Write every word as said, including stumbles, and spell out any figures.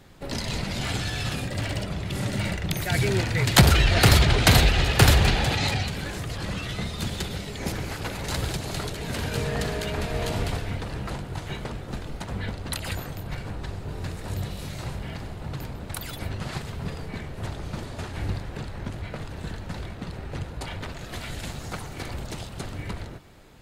Tagging will take.